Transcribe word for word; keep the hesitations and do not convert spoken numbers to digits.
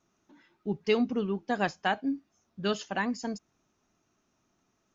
Obté un producte gastant dos francs sencers.